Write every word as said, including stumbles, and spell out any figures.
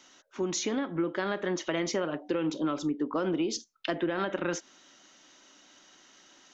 Funciona blocant la transferència d'electrons en els mitocondris, aturant la respiració.